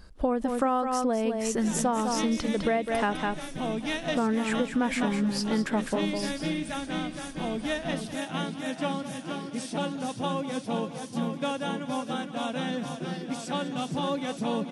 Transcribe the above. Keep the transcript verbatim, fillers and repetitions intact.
Pour the frog's legs and sauce into the bread cup. Garnish with mushrooms and truffles.